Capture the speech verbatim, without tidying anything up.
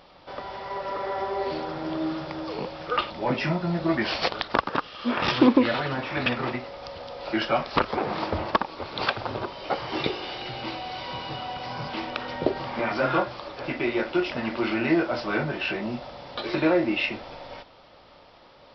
Почему ты мне грубишь? Мы первые начали мне грубить. И что? Зато теперь я точно не пожалею о своем решении. Собирай вещи.